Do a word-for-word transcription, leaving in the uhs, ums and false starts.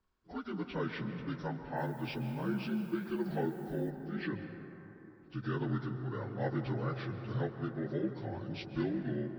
quick invitation to become part of this amazing beacon of hope called Vision. Together we can put our love into action to help people of all kinds build or